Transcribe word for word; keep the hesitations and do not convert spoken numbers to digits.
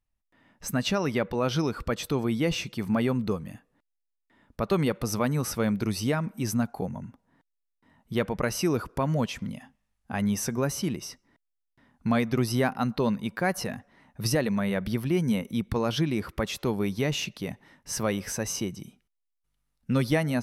Сначала я положил их в почтовые ящики в моем доме. Потом я позвонил своим друзьям и знакомым. Я попросил их помочь мне. Они согласились. Мои друзья Антон и Катя взяли мои объявления и положили их в почтовые ящики своих соседей. Но я не